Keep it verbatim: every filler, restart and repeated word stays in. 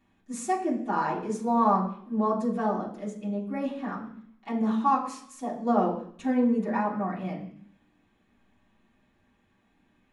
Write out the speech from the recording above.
The second thigh is long and well developed as in a greyhound, and the hocks set low, turning neither out nor in.